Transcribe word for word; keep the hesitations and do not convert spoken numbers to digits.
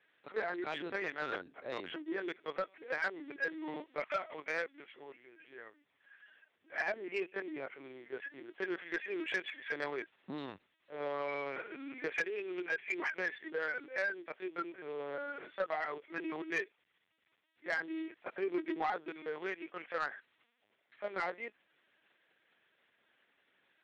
طبيعة الجزئية مثلا الأوبشن ديالك بالضبط أهم من إنه بقاء وذهاب للشؤون الجهوية. أهم هي التنمية في القصيم، التنمية في القصيم مشات في سنوات. القصرين من ألفين وإحدى عشر إلى الآن تقريبا آه سبعة أو ثمانية ولاد، يعني تقريبا بمعدل والي كل سنة. فالعديد